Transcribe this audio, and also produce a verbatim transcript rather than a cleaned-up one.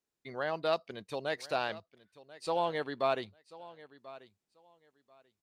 Roundup. And until next time, so long, everybody. So long, everybody. So long, everybody.